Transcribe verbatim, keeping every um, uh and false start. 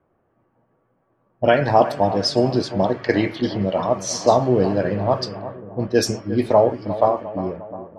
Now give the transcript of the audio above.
Reinhard war der Sohn des markgräflichen Rats Samuel Reinhard und dessen Ehefrau Eva Behr.